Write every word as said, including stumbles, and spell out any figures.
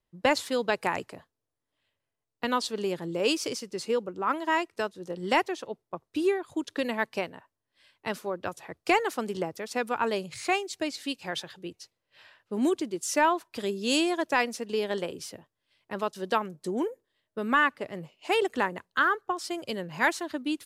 best veel bij kijken. En als we leren lezen is het dus heel belangrijk dat we de letters op papier goed kunnen herkennen. En voor dat herkennen van die letters hebben we alleen geen specifiek hersengebied. We moeten dit zelf creëren tijdens het leren lezen. En wat we dan doen, we maken een hele kleine aanpassing in een hersengebied